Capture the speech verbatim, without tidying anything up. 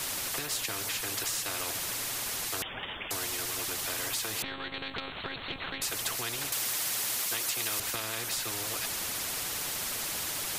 this junction to settle. Warn you a little bit better. So here we're going to go for a decrease of twenty, nineteen oh five, so we'll